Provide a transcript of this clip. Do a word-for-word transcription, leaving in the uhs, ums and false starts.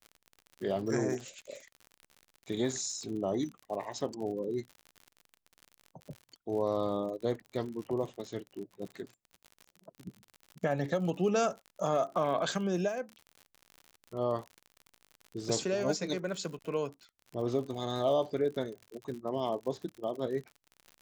بيعملوا إيه. تجهيز اللعيب على حسب هو ايه، هو جايب كام بطولة في مسيرته وحاجات كده. يعني كام بطولة آه آه أخمن اللاعب. اه بالظبط. بس في لعيبة مثلا ممكن جايبة نفس البطولات. ما بالظبط، احنا هنلعبها بطريقة تانية، ممكن نلعبها على الباسكت نلعبها ايه